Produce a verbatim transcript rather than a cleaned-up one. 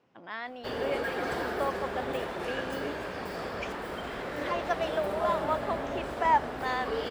หน้านี้ก็ยังตัวปกติดีใครจะไปรู้ว่าเขาคิดแบบนั้น